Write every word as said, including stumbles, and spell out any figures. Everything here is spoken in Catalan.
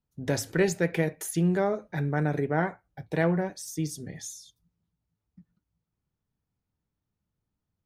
Després d'aquest single en van arribar a treure sis més.